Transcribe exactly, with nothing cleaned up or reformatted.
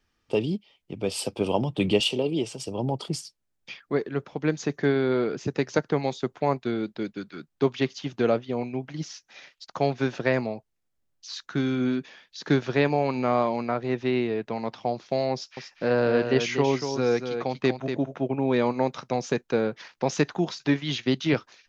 ta vie et ben ça peut vraiment te gâcher la vie et ça, c'est vraiment triste. Ouais, le problème, c'est que c'est exactement ce point de, de, de- de- d'objectif de la vie. On oublie ce ce qu'on veut vraiment, ce que, ce que vraiment on a, on a rêvé dans notre enfance, euh, les choses euh, qui comptaient beaucoup pour nous et on entre dans cette, euh, dans cette course de vie, je vais dire.